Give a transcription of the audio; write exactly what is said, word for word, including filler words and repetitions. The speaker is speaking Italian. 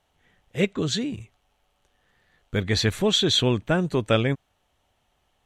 È così. Perché se fosse soltanto talento